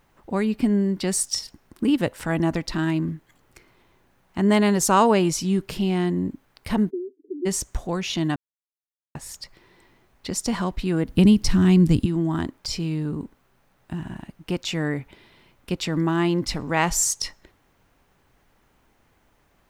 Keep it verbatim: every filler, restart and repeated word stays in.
or you can just leave it for another time. And then, and as always, you can come back to this portion of the past just to help you at any time that you want to uh, get your get your mind to rest.